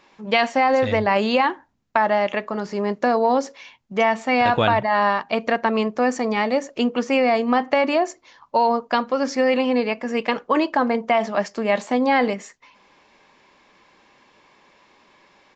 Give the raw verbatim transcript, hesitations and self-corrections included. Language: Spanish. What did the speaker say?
ya sea desde Sí, la I A para el reconocimiento de voz, ya tal sea cual. para el tratamiento de señales, inclusive hay materias o campos de estudio de la ingeniería que se dedican únicamente a eso, a estudiar señales.